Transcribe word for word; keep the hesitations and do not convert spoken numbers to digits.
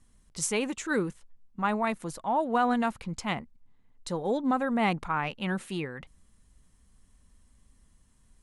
To say the truth, my wife was all well enough content, till old Mother Magpie interfered.